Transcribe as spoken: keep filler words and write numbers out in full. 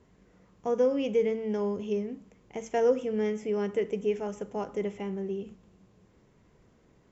although we didn't know him as fellow humans we wanted to give our support to the family